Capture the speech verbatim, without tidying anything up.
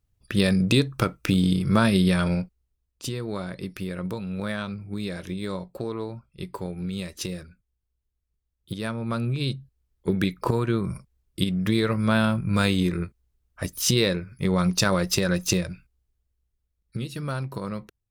pien dit pa pii ma i yamo tye wa i pyerabongwen wi aryo kulu i kom mia acel. Yamo mangic obikodo i dwiro ma mail acel i wang cawa acel acel. Ngico man kono